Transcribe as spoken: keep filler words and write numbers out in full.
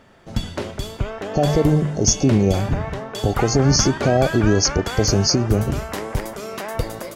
Catherine es tímida, poco sofisticada y de aspecto sencillo.